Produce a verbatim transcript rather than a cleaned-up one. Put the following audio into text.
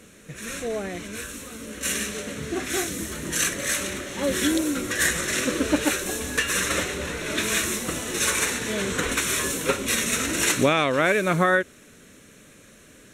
Four. Oh, wow, right in the heart